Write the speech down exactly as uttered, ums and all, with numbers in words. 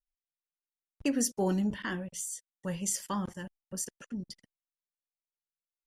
He was born in Paris, where his father was a printer.